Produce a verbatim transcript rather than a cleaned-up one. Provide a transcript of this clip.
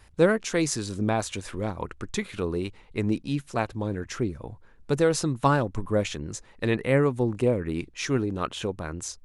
There are traces of the master throughout, particularly in the E-flat minor trio, but there are some vile progressions and an air of vulgarity surely not Chopin's.